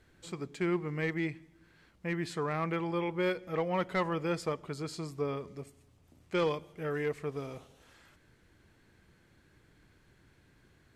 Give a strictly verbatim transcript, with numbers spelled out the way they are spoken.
to the tube and maybe maybe surround it a little bit. I don't want to cover this up because this is the, the fill-up area for the